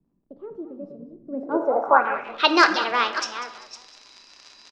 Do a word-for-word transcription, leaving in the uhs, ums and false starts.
The county physician, who was also the coroner, had not yet arrived.